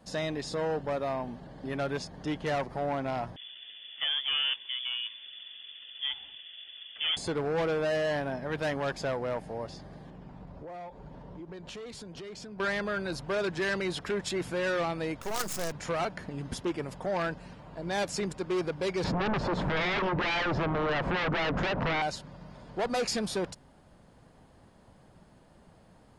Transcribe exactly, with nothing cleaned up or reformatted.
Sandy soil, but um, you know, this decalb corn uh, to the water there, and uh, everything works out well for us. Well, you've been chasing Jason Brammer and his brother Jeremy, who's the crew chief there on the corn-fed truck. Speaking of corn, and that seems to be the biggest nemesis for all you guys in the uh, four-wheel drive truck class. What makes him so? T-